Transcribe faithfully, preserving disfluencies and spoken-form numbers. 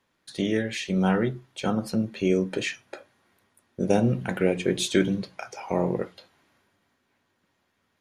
The next year she married Jonathan Peale Bishop, then a graduate student at Harvard.